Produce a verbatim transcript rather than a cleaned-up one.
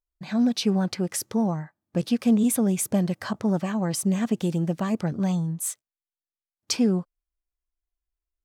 how much you want to explore, but you can easily spend a couple of hours navigating the vibrant lanes. two.